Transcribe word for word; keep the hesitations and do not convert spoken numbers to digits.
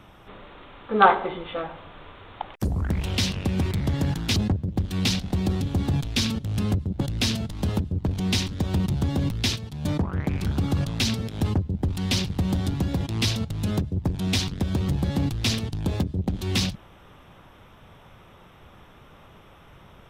The Night Vision Show.